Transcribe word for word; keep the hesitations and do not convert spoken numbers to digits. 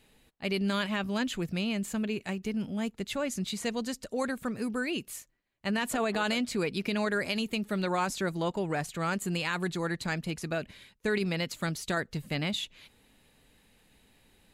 I did not have lunch with me, and somebody, I didn't like the choice. And she said, well, just order from Uber Eats. And that's how I got into it. You can order anything from the roster of local restaurants, and the average order time takes about thirty minutes from start to finish.